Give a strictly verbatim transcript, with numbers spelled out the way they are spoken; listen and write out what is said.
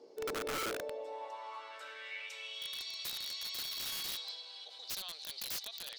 Pokud se vám tento statek